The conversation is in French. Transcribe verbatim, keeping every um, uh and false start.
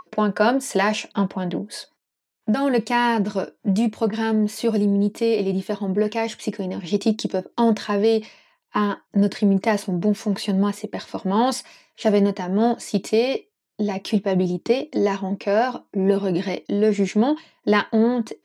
point com slash un point douze. Dans le cadre du programme sur l'immunité et les différents blocages psycho-énergétiques qui peuvent entraver à notre immunité, à son bon fonctionnement, à ses performances, j'avais notamment cité la culpabilité, la rancœur, le regret, le jugement, la honte